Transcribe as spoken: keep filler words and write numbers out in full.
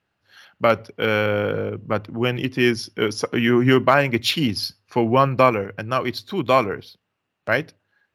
But uh, but when it is uh, so you you're buying a cheese for one dollar and now it's two dollars, right?